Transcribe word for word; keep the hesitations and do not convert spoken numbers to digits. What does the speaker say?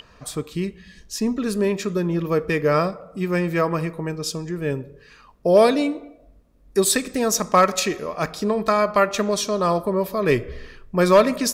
Isso aqui, simplesmente o Danilo vai pegar e vai enviar uma recomendação de venda. Olhem, eu sei que tem essa parte, aqui não está a parte emocional, como eu falei, mas olhem que